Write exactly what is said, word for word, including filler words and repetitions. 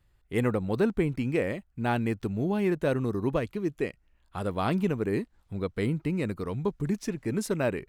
என்னோட முதல் பெயிண்டிங்க நான் நேத்து மூவாயிரத்து அறுநூறு ரூபாய்க்கு வித்தேன். அத வாங்கினவரு உங்க பெயிண்டிங் எனக்கு ரொம்ப பிடிச்சிருக்குன்னு சொன்னாரு.